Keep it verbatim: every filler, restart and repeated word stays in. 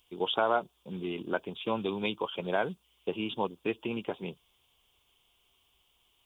que gozaba de la atención de un médico general y asimismo de tres técnicas